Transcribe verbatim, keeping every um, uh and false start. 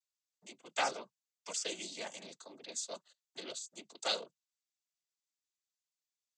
diputado por Sevilla en el Congreso de los Diputados.